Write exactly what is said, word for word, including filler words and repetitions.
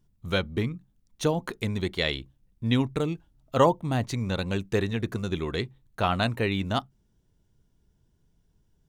webbing, chalk എന്നിവയ്ക്കായി neutral, rock matching നിറങ്ങൾ തിരഞ്ഞെടുക്കുന്നതിലൂടെ കാണാൻ കഴിയുന്ന